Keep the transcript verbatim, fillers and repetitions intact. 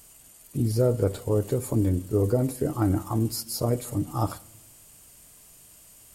Dieser wird heute von den Bürgern für eine Amtszeit von acht